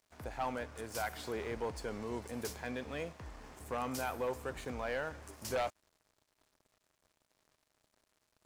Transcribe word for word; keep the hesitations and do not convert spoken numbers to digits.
The helmet is actually able to move independently from that low friction layer, thus